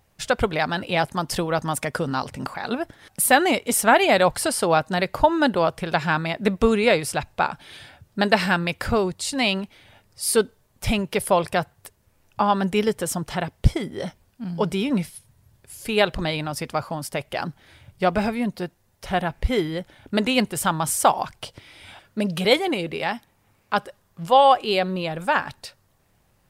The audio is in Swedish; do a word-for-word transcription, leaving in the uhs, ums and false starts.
största problemen är att man tror att man ska kunna allting själv. Sen är, i Sverige är det också så att när det kommer då till det här med, det börjar ju släppa, men det här med coachning, så tänker folk att ja, men det är lite som terapi. Mm. Och det är ju inget fel på mig inom situationstecken. Jag behöver ju inte terapi, men det är inte samma sak. Men grejen är ju det, att vad är mer värt?